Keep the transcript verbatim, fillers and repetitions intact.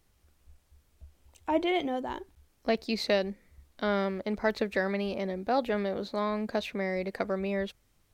I didn't know that. Like you said, um, in parts of Germany and in Belgium, it was long customary to cover mirrors